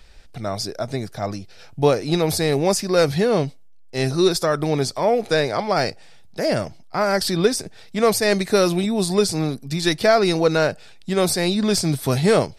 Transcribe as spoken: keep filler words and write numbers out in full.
pronounce it. I think it's Kali. But you know what I'm saying? Once he left him and Hood started doing his own thing, I'm like, damn, I actually listen. You know what I'm saying? Because when you was listening to D J Khaled and whatnot, you know what I'm saying? You listened for him.